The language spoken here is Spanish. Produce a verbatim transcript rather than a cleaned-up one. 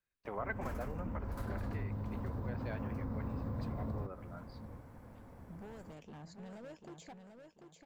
Te voy a recomendar uno en particular que, que yo jugué hace años y es buenísimo, que se llama Borderlands. Borderlands, no lo había escuchado, no lo había escuchado.